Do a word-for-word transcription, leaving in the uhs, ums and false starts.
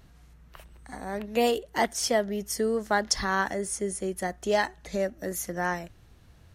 Ngeih a chia mi cu vanṭha an si zei ca tiah hnem an si lai.